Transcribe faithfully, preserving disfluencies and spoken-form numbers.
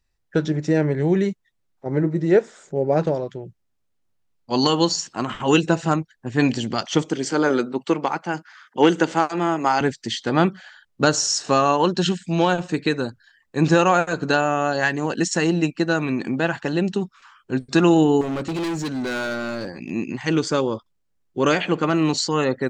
شات جي بي تي يعمله لي، اعمله بي دي اف وابعته على طول. والله بص، انا حاولت افهم ما فهمتش بقى. شفت الرساله اللي الدكتور بعتها، حاولت افهمها ما عرفتش تمام. بس فقلت اشوف موافق كده. انت ايه رايك ده؟ يعني هو لسه قايل لي كده من امبارح، كلمته قلت له ما تيجي ننزل آه، نحله سوا، ورايح له كمان نصايه